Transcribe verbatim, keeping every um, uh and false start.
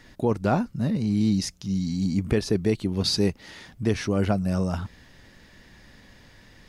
acordar, né, e, e perceber que você deixou a janela